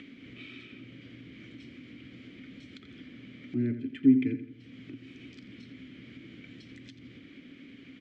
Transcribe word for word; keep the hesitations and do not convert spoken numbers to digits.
Might have to tweak it.